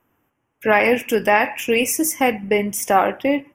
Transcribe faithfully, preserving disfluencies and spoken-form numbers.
Prior to that, races had been started.